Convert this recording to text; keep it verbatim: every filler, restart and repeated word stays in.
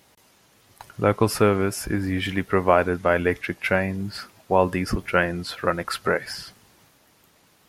Local service is usually provided by electric trains, while diesel trains run express.